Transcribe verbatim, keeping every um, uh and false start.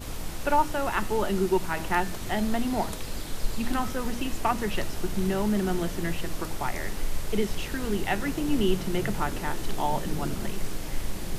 but also Apple and Google Podcasts, and many more. You can also receive sponsorships with no minimum listenership required. It is truly everything you need to make a podcast all in one place.